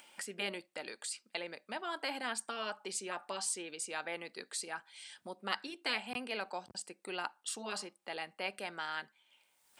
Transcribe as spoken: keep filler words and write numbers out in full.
venyttelyksi. Eli me, me vaan tehdään staattisia, passiivisia venytyksiä, mutta mä itse henkilökohtaisesti kyllä suosittelen tekemään